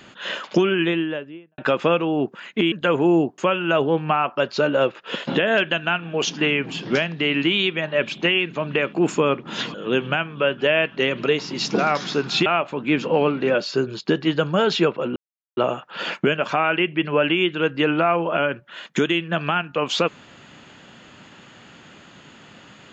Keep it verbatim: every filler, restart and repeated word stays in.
Qul lilladhina kafaru intahu fallahum ma qad salaf. Tell the non-Muslims, when they leave and abstain from their kufr, remember that they embrace Islam sincerely. Allah forgives all their sins. That is the mercy of Allah. When Khalid bin Walid radiallahu anh, during the month of Safar,